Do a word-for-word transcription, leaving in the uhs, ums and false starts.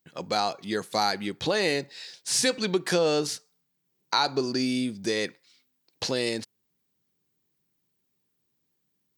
about your five-year plan, simply because I believe that plans